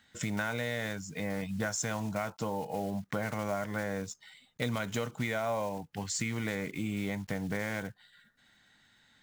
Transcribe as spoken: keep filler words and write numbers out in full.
finales, eh, ya sea un gato o un perro, darles el mayor cuidado posible y entender